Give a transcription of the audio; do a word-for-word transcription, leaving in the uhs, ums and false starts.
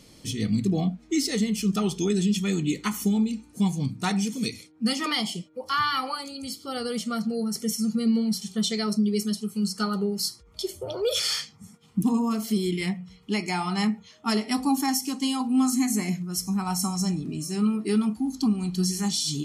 É muito bom. E se a gente juntar os dois, a gente vai unir a fome com a vontade de comer. Dajomesh. Ah, o anime exploradores de masmorras precisam comer monstros pra chegar aos níveis mais profundos do calabouço. Que fome! Boa, filha. Legal, né? Olha, eu confesso que eu tenho algumas reservas com relação aos animes. Eu não, eu não curto muito os exageros,